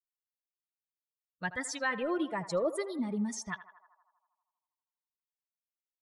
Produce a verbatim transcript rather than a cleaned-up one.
私は料理が上手になりました。